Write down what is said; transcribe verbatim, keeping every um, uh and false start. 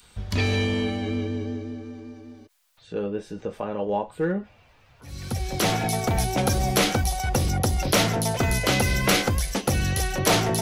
So this is the final walkthrough.